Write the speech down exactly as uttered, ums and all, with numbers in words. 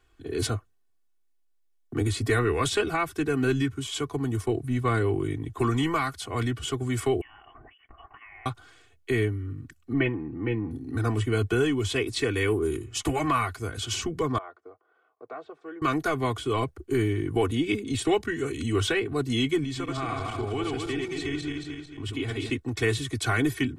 altså, man kan sige, det har vi jo også selv haft det der med, lige pludselig så kunne man jo få, vi var jo en kolonimagt, og lige pludselig så kunne vi få, øhm, men, men man har måske været bedre i U S A til at lave øh, stormarkeder, altså supermarkeder. Og der er selvfølgelig mange, der er vokset op, øh, hvor de ikke, i store byer i U S A, hvor de ikke lige så har råd over stilling til. Måske har de set den klassiske tegnefilm